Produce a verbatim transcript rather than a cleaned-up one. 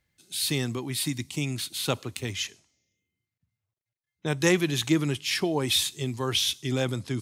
sin, but we see the king's supplication. Now, David is given a choice in verse eleven through